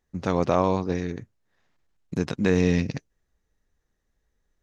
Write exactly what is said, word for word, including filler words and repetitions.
agotados de, de, de,